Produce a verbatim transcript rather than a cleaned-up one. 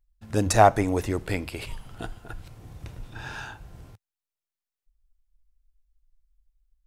than tapping with your pinky.